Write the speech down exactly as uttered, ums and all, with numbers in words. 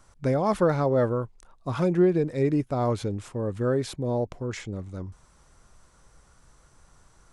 They offer, however, one hundred eighty thousand for a very small portion of them.